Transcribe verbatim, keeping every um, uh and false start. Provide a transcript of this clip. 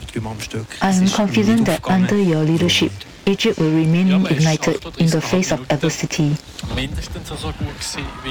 I am confident that under your leadership, Egypt will remain ignited in the face of adversity.